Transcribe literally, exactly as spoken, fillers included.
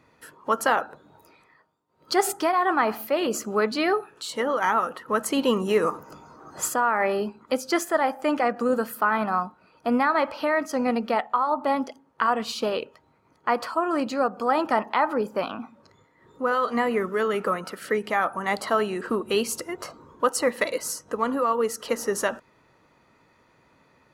What's up? Just get out of my face, would you? Chill out. What's eating you? Sorry. It's just that I think I blew the final, and now my parents are going to get all bent out of shape. I totally drew a blank on everything. Well, now you're really going to freak out when I tell you who aced it. What's her face? The one who always kisses up